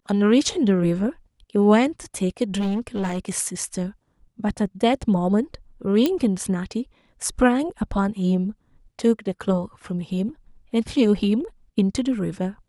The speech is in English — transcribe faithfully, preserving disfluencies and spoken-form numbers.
On reaching the river, he went to take a drink like his sister, but at that moment Ring and Snati sprang upon him, took the cloak from him, and threw him into the river.